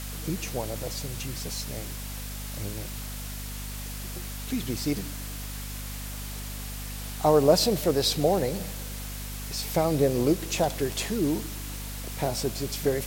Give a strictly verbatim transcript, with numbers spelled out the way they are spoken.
each one of us in Jesus' name. Amen. Please be seated. Our lesson for this morning is found in Luke chapter two, a passage that's very